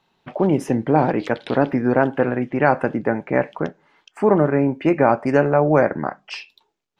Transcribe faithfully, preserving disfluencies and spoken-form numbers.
Alcuni esemplari catturati durante la ritirata di Dunkerque furono reimpiegati dalla Wehrmacht.